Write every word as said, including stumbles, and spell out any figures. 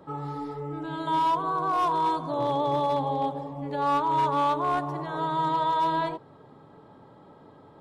Blago dat